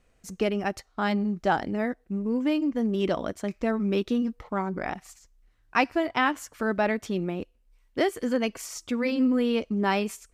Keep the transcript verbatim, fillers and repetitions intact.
getting a ton done. They're moving the needle. It's like they're making progress. I couldn't ask for a better teammate. This is an extremely nice,